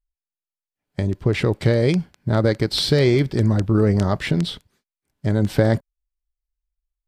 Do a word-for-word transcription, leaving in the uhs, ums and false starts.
And you push OK. Now that gets saved in my brewing options. And in fact,